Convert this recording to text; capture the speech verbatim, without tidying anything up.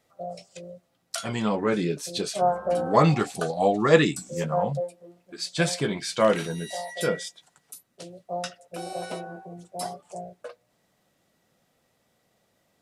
I mean, already it's just wonderful already, you know. It's just getting started, and it's just...